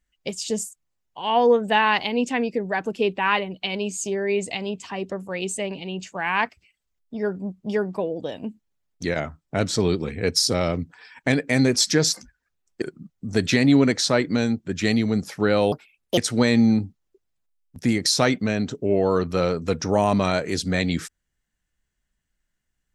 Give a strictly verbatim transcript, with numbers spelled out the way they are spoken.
it's just all of that. Anytime you can replicate that in any series, any type of racing, any track, you're you're golden. Yeah, absolutely. It's um and and it's just the genuine excitement, the genuine thrill. It's when the excitement or the the drama is manufactured